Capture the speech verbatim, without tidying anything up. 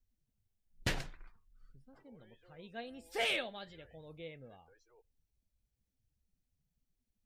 ふざけんな、もう大概にせえよマジでこのゲームは。